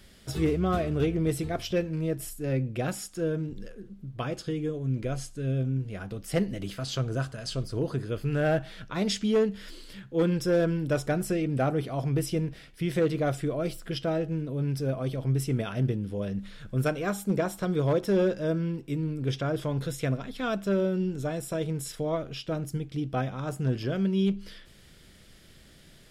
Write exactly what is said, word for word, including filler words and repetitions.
dass wir immer in regelmäßigen Abständen jetzt äh, Gastbeiträge ähm, und Gast, ähm, ja, Dozenten hätte ich fast schon gesagt, da ist schon zu hoch gegriffen, äh, einspielen und ähm, das Ganze eben dadurch auch ein bisschen vielfältiger für euch gestalten und äh, euch auch ein bisschen mehr einbinden wollen. Unseren ersten Gast haben wir heute ähm, in Gestalt von Christian Reichert, äh, seines Zeichens Vorstandsmitglied bei Arsenal Germany.